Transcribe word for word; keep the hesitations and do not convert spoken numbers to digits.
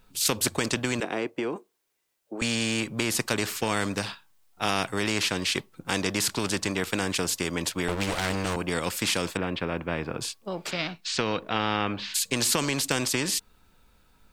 subsequent to doing the I P O, we basically formed a relationship, and they disclose it in their financial statements, where we are now their official financial advisors. Okay. So um, in some instances,